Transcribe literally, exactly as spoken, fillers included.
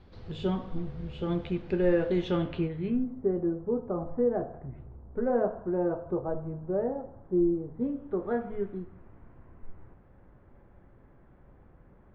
Jean, Jean qui pleure et Jean qui rit, c'est le beau temps, c'est la pluie. Pleure, pleure, t'auras du beurre, ris, ris, t'auras du riz.